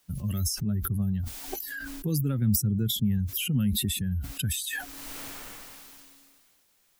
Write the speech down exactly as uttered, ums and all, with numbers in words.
oraz lajkowania. Pozdrawiam serdecznie, trzymajcie się, cześć.